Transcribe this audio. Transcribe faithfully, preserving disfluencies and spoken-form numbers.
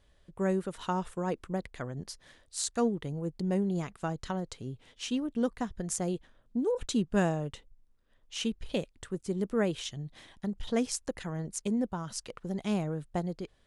A grove of half-ripe red currants, scolding with demoniac vitality, she would look up and say, "Naughty bird!" She picked with deliberation and placed the currants in the basket with an air of benediction.